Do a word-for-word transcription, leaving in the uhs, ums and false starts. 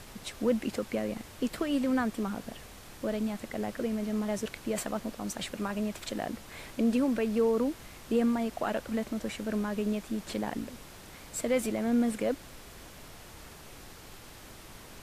ውድ ኢትዮጵያውያን ኢትዮ ኢሉሚናንቲ ማህበር ወረኛ ተቀላቀሉ የመጀመሪያ ዙር ክፍያ ሰባት መቶ ሃምሳ ሺህ ብር ማግኘት ይችላሉ እንዲሁም በየወሩ የማይቋረጥ ሁለት መቶ ሺህ ብር ማግኘት ይችላሉ ስለዚህ ለመመዝገብ